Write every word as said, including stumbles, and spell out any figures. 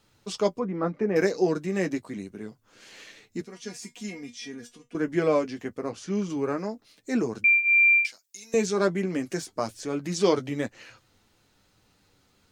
lo scopo di mantenere ordine ed equilibrio. I processi chimici e le strutture biologiche però si usurano e l'ordine lascia inesorabilmente spazio al disordine.